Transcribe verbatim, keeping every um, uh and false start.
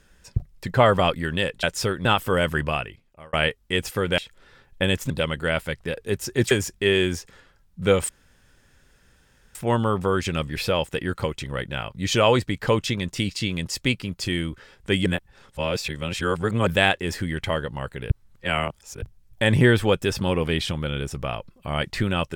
to carve out your niche. That's certain, not for everybody. All right. It's for that. And it's the demographic that it's, it is, is the f- former version of yourself that you're coaching right now. You should always be coaching and teaching and speaking to the unit. That is who your target market is. And here's what this motivational minute is about. All right. Tune out the